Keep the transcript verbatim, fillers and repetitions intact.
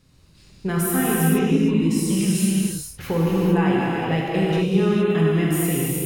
Na science wey pipo dey use for real life like engineering and medicine.